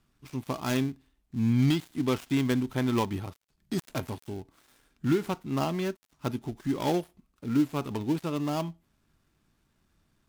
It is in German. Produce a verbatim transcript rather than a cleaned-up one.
einen Verein nicht überstehen, wenn du keine Lobby hast. Ist einfach so. Löw hat einen Namen jetzt, hatte Cocu auch. Löw hat aber einen größeren Namen.